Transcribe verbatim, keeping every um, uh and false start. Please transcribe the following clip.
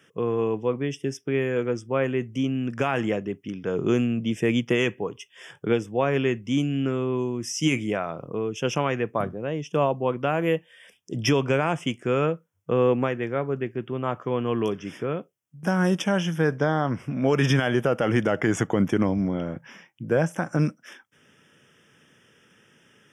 uh, vorbești despre războaiele din Galia, de pildă, în diferite epoci, războaiele din uh, Siria uh, și așa mai departe. Da? Este o abordare geografică uh, mai degrabă decât una cronologică. Da, aici aș vedea originalitatea lui dacă e să continuăm de asta. În...